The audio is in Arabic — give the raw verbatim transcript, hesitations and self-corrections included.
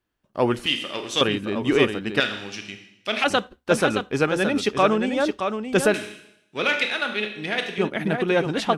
او الفيفا او سوري اليويفا اللي كانوا موجودين، فانحسب تسلل. اذا بدنا نمشي قانونيا تسلل، ولكن انا بنهايه اليوم احنا كلياتنا نشحط